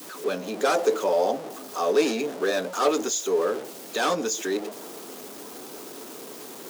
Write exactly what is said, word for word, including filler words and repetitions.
When he got the call, Ali ran out of the store, down the street,